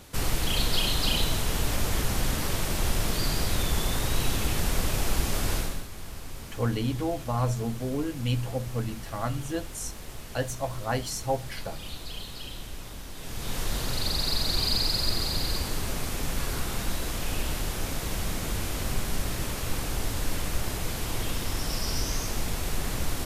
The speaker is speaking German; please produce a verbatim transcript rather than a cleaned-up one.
Toledo war sowohl Metropolitansitz als auch Reichshauptstadt.